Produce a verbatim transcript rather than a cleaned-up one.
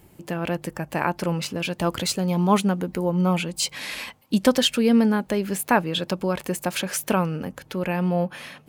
teoretyka teatru. Myślę, że te określenia można by było mnożyć. I to też czujemy na tej wystawie, że to był artysta wszechstronny, któremu